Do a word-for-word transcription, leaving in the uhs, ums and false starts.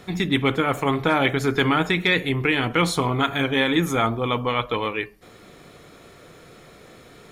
Senti di poter affrontare queste tematiche in prima persona e realizzando laboratori.